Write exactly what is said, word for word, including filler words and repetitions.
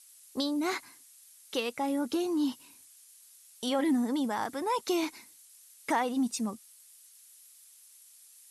みんな警戒を厳に。夜の海は危ないけん帰り道も